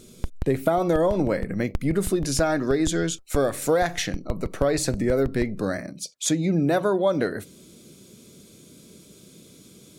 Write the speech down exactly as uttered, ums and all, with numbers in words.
They found their own way to make beautifully designed razors for a fraction of the price of the other big brands, so you never wonder if